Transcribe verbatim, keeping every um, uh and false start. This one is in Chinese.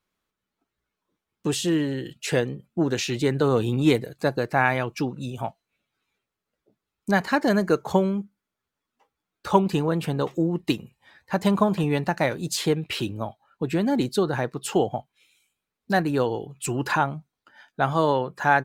不是全部的时间都有营业的，这个大家要注意齁。那它的那个空通庭温泉的屋顶，它天空庭园大概有一千坪哦，我觉得那里做的还不错齁。那里有竹汤，然后它